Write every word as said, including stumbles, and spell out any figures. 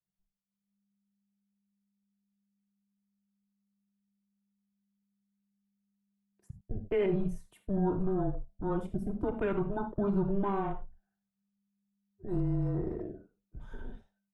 É isso, tipo, não, eu acho que eu sempre tô apoiando alguma coisa, alguma. é,